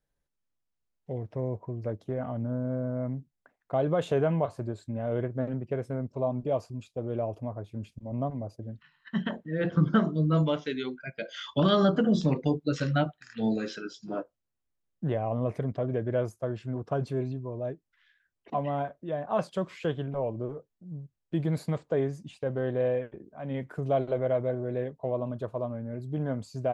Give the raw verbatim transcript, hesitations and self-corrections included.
Ortaokuldaki anım. Galiba şeyden bahsediyorsun ya. Öğretmenim bir keresinde benim kulağım bir asılmış da böyle altıma kaçırmıştım. Ondan mı bahsediyorsun? Evet, ondan, ondan bahsediyorum kanka. Onu anlatır mısın ortaokulda sen ne yaptın bu olay sırasında? Ya anlatırım tabii de biraz tabii şimdi utanç verici bir olay. Ama yani az çok şu şekilde oldu. Bir gün sınıftayız işte böyle hani kızlarla beraber böyle kovalamaca falan oynuyoruz. Bilmiyorum siz de